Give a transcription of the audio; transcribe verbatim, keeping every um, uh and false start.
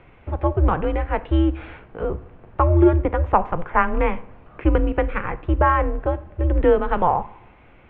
ขอโทษคุณหมอด้วยนะคะที่ต้องเลื่อนไปตั้งสองสามครั้งแน่คือมันมีปัญหาที่บ้านก็เรื่องเดิมๆอะค่ะหมอ